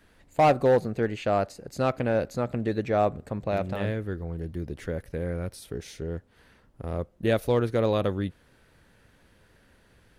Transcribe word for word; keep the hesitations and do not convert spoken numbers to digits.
five goals and thirty shots. It's not gonna it's not gonna do the job come playoff time. Never going to do the trick there. That's for sure. Uh, yeah, Florida's got a lot of re.